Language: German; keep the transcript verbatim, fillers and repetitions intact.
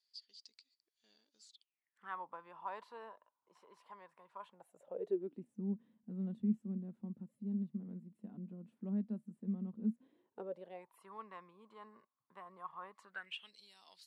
nicht richtig äh, ist. Ja, wobei wir heute, ich, ich kann mir jetzt gar nicht vorstellen, dass das heute wirklich so, also natürlich so in der Form passieren. Ich meine, man sieht es ja an George Floyd, dass es immer noch ist. Aber die Reaktionen der Medien werden ja heute dann schon eher aufs